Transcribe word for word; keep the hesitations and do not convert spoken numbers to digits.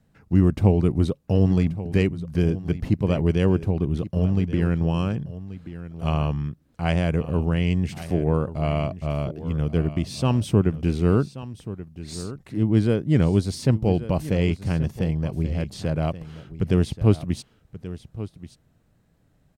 We were told it was only they the the people that were there were told it was only beer and wine. Only beer and wine. Um, I had arranged for uh, uh, you know there to be some sort of dessert. Some sort of dessert. It was a you know it was a simple buffet kind of thing that we had set up, but there was supposed to be but there was supposed to be.